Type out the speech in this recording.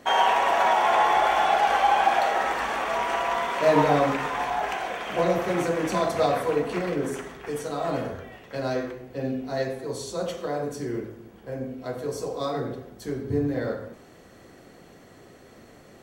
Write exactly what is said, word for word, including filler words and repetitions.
And um, one of the things that we talked about before you came is it's an honor, and I and I feel such gratitude, and I feel so honored to have been there